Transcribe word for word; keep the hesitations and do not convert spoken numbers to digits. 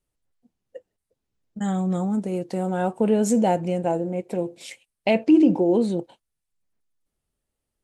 Não, não andei. Eu tenho a maior curiosidade de andar de metrô. É perigoso?